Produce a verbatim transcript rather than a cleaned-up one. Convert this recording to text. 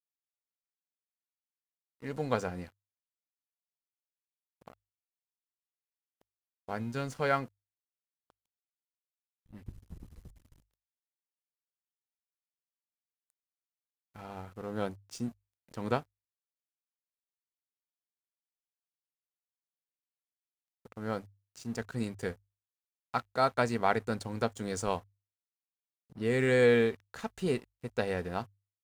일본 과자 아니야. 완전 서양. 음. 아, 그러면 진 정답? 그러면 진짜 큰 힌트. 아까까지 말했던 정답 중에서 얘를 카피했다 해야 되나?